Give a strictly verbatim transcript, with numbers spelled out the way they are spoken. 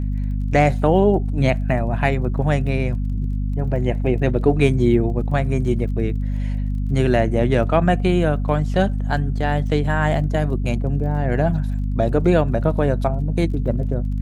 Đa số nhạc nào mà hay mình cũng hay nghe, nhưng mà nhạc Việt thì mình cũng nghe nhiều, mình cũng hay nghe nhiều nhạc Việt. Như là dạo giờ có mấy cái ờ, concert Anh Trai Say Hi, Anh Trai Vượt Ngàn Chông Gai rồi đó. Bạn có biết không? Bạn có coi giờ coi mấy cái chương trình đó chưa?